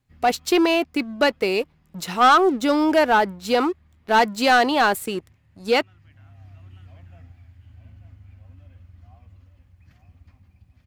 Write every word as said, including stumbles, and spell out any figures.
पश्चिमे तिब्बते झाङ्गझुङ्गराज्यं राज्यानि आसीत्, यत्